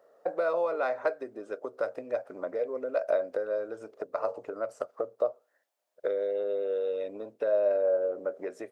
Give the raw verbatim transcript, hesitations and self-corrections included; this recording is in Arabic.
بقى هو اللي هيحدد إذا كنت هتنجح في المجال ولا لأ. أنت لازم تبقى حاطط لنفسك خطة، آه، إن أنت ما تجازفش